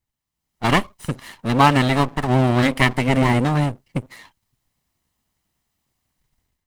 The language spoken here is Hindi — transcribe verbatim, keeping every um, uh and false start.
अरे विमान हेलीकॉप्टर वो वही कैटेगरी आई ना भाई।